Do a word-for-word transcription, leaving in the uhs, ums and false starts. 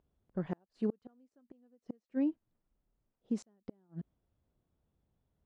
Perhaps you would tell me something of its history? He sat down.